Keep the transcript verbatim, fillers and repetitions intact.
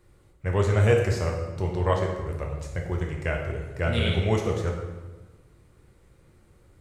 ne voi siinä hetkessä tuntua rasittavilta, mutta sitten kuitenkin kääntyy, kääntyy niin. Niin muistoiksi.